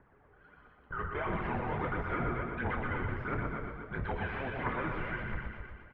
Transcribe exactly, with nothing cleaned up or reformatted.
Le père de Jean-Claude Adezel, Emmanuel Adezel, est originaire de Lens.